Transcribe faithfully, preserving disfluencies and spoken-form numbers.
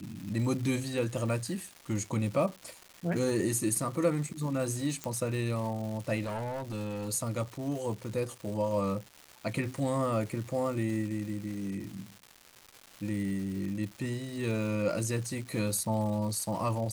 des modes de vie alternatifs que je connais pas. Ouais. Euh, et c'est c'est un peu la même chose en Asie. Je pense aller en Thaïlande, euh, Singapour, peut-être pour voir euh, à quel point, à quel point les, les, les, les, les- les pays euh, asiatiques euh, sont, sont avancés